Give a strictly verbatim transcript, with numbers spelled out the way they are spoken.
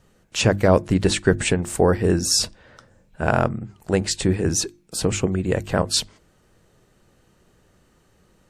check out the description for his um, links to his social media accounts.